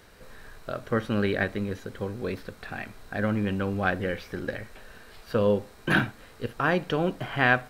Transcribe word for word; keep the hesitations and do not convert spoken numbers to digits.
Uh, personally, I think it's a total waste of time. I don't even know why they're still there. So if I don't have